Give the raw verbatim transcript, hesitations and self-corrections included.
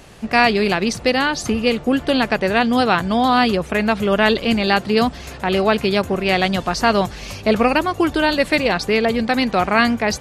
Y hoy la víspera sigue el culto en la Catedral Nueva. No hay ofrenda floral en el atrio, al igual que ya ocurría el año pasado. El programa cultural de ferias del Ayuntamiento arranca este